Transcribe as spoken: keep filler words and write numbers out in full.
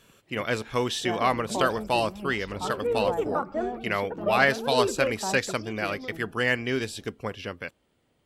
You know, as opposed to, oh, I'm going to start with Fallout three, I'm going to start with Fallout four. You know, why is Fallout seventy-six something that, like, if you're brand new, this is a good point to jump in?